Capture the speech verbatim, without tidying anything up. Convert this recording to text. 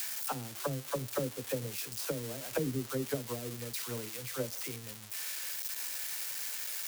uh, from, from start to finish. And so I, I thought you did a great job writing. That's really interesting. And